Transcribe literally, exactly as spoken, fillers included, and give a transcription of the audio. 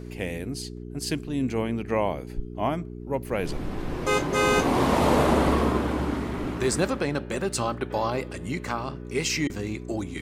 cans, and simply enjoying the drive. I'm Rob Fraser. There's never been a better time to buy a new car, S U V or ute.